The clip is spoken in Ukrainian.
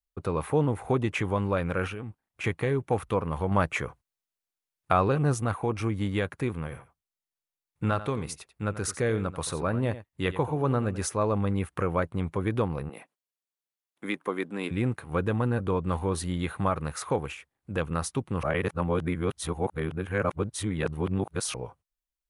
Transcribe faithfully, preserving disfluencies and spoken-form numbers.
у телефону, входячи в онлайн-режим, чекаю повторного матчу. Але не знаходжу її активною. Натомість, натискаю на посилання, якого вона надіслала мені в приватнім повідомленні. Відповідний лінк веде мене до одного з її хмарних сховищ, де в наступну шайрі на мою цього я дводну песло.